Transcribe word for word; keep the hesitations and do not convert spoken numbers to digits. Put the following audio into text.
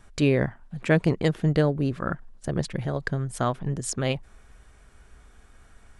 Dear, a drunken infidel weaver, said Mister Hilcomb himself in dismay.